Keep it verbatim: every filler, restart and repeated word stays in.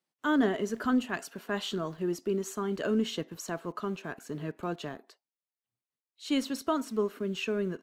Anna is a contracts professional who has been assigned ownership of several contracts in her project. She is responsible for ensuring that the